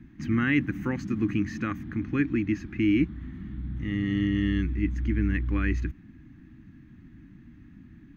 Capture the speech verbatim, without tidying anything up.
It's made the frosted looking stuff completely disappear, and it's given that glazed effect.